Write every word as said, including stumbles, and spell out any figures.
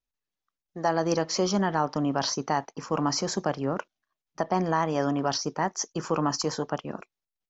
De la Direcció General d'Universitat i Formació Superior depèn l'Àrea d'Universitats i Formació Superior.